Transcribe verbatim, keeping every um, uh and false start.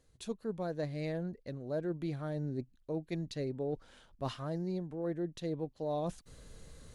took her by the hand and led her behind the oaken table, behind the embroidered tablecloth.